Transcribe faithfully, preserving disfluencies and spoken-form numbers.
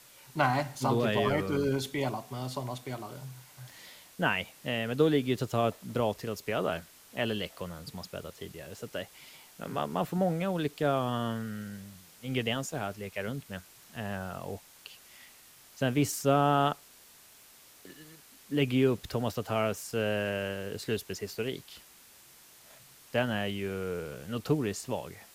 Nej, samtidigt har jag ju... inte spelat med sådana spelare. Nej, eh, men då ligger ju totalt bra till att spela där. Eller Lekkonen som har spelat tidigare. Så att det, man, man får många olika um, ingredienser här att leka runt med. Eh, och sen vissa lägger ju upp Thomas Tataras eh, slutspelshistorik. Den är ju notoriskt svag.